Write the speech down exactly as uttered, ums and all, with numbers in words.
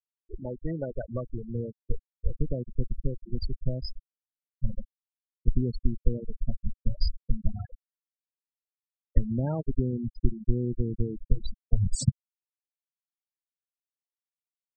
my granddad got lucky and lived, but I think I had to take a characteristic test, and the D S P failed the toughness test and died. And now the game is getting very, very, very close to points.